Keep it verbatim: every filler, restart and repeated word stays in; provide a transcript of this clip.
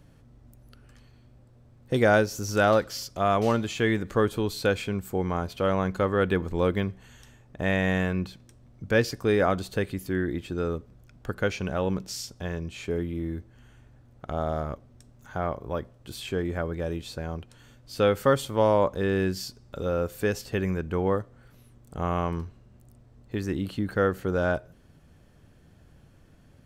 Hey guys, this is Alex. Uh, I wanted to show you the Pro Tools session for my Starline cover I did with Logan, and basically I'll just take you through each of the percussion elements and show you uh, how, like, just show you how we got each sound. So first of all is the fist hitting the door. Um, here's the E Q curve for that.